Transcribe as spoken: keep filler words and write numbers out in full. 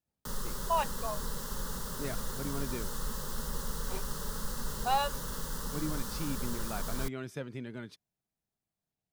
Michael. Yeah, what do you want to do? Um. What do you want to achieve in your life? I know you're only seventeen, they're going to